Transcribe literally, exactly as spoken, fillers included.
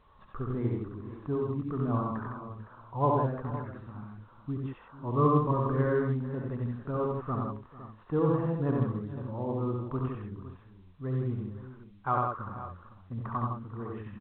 pervade with still deeper melancholy all that countryside, which, although the barbarians had been expelled from it, still had memories of all those butcheries, ravings, outcries, and conflagrations.